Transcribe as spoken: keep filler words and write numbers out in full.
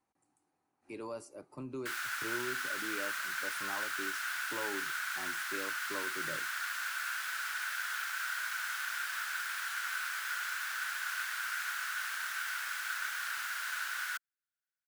It was a conduit through which ideas and personalities flowed and still flow today.